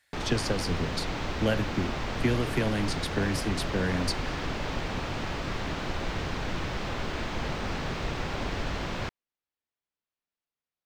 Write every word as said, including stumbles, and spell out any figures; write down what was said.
just as it is. Let it be. Feel the feelings, experience the experience.